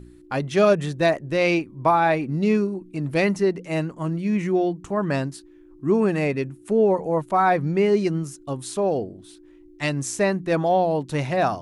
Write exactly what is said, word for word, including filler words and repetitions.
I judge that they, by new, invented, and unusual torments, ruinated four or five millions of souls, and sent them all to hell.